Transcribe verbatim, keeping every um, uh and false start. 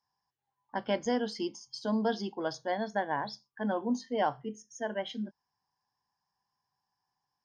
Aquests aerocists són vesícules plenes de gas que en alguns feòfits serveixen de filtre.